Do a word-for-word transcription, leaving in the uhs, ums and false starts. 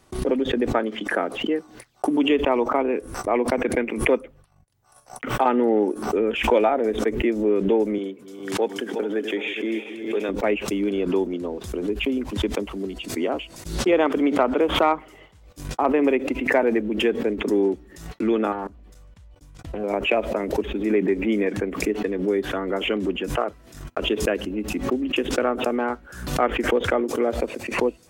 produse de planificație, cu bugete alocate, alocate pentru tot anul școlar, respectiv două mii optsprezece și până în paisprezece iunie două mii nouăsprezece, inclusiv pentru municipiul Iași. Ieri am primit adresa, avem rectificare de buget pentru luna aceasta în cursul zilei de vineri, pentru că este nevoie să angajăm bugetar aceste achiziții publice. Speranța mea ar fi fost ca lucrurile astea să fi fost